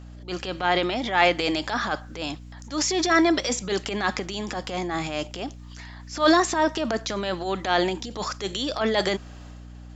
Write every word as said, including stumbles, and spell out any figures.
Bill के बारे में राय देने का हक दें। दूसरी जानिब इस बिल के नाक़दीन का कहना है कि सोलह साल के बच्चों में वोट डालने की पुख्तगी और लगन